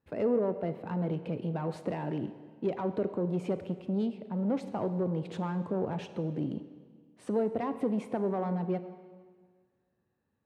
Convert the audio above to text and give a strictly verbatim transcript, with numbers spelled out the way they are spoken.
V Európe, v Amerike i v Austrálii. Je autorkou desiatky kníh a množstva odborných článkov a štúdií. Svoje práce vystavovala na viac